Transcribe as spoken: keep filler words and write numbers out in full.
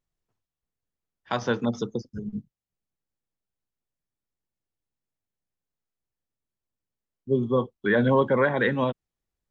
حصلت نفس القصة دي. بالظبط، يعني هو كان رايح على انه